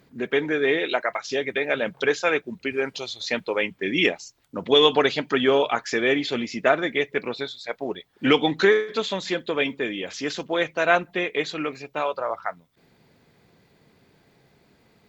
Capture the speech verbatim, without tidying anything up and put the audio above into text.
depende de la capacidad que tenga la empresa de cumplir dentro de esos ciento veinte días. No puedo, por ejemplo, yo acceder y solicitar de que este proceso se apure. Lo concreto son ciento veinte días. Si eso puede estar antes, eso es lo que se ha estado trabajando.